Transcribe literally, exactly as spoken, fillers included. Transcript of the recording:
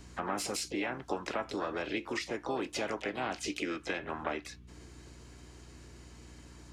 Hamazazpian kontratua berrikusteko itxaropena atxiki dute nonbait.